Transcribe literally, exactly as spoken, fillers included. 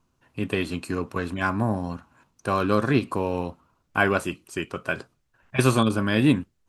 Y te dicen que, pues mi amor, todo lo rico, algo así, sí, total. Esos son los de Medellín.